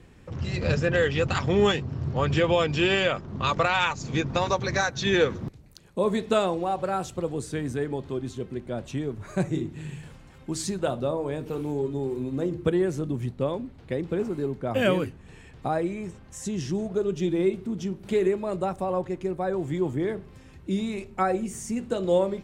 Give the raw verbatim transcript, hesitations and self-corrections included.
Que essa energia tá ruim. Bom dia, bom dia. Um abraço, Vitão do aplicativo. Ô Vitão, um abraço para vocês aí, motoristas de aplicativo. O cidadão entra no, no, na empresa do Vitão, que é a empresa dele, o carro é, dele. Oi. Aí se julga no direito de querer mandar falar o que, é que ele vai ouvir ou ver. E aí cita nome